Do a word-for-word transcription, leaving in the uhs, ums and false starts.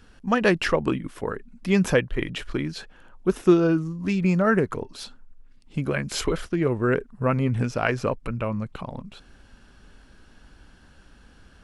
Might I trouble you for it? The inside page, please, with the leading articles." He glanced swiftly over it, running his eyes up and down the columns.